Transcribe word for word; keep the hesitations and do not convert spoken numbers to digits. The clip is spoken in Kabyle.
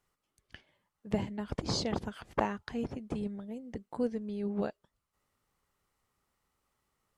Dehneɣ ticcert ɣef tɛeqqayt i d-yemɣin deg udem-iw.